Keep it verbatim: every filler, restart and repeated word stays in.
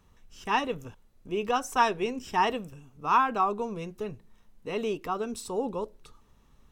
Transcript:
Kjerv. Vi ga sauene kjerv hver dag om vinteren. Det liker dem så godt.